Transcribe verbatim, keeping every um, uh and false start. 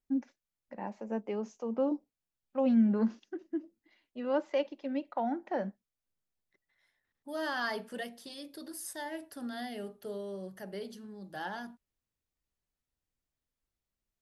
Graças a Deus, tudo fluindo. E você, o que que me conta? Uai, por aqui tudo certo, né? Eu tô, acabei de mudar,